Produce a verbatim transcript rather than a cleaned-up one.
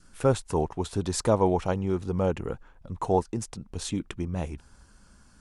First thought was to discover what I knew of the murderer and cause instant pursuit to be made.